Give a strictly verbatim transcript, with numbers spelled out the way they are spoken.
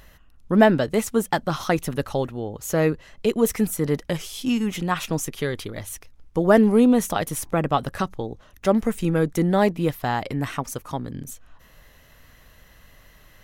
Remember, this was at the height of the Cold War, so it was considered a huge national security risk. But when rumours started to spread about the couple, John Profumo denied the affair in the House of Commons.